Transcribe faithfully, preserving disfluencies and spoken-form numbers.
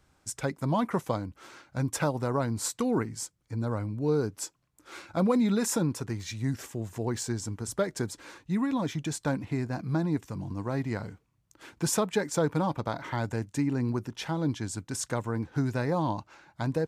take the microphone and tell their own stories in their own words. And when you listen to these youthful voices and perspectives, you realise you just don't hear that many of them on the radio. The subjects open up about how they're dealing with the challenges of discovering who they are and their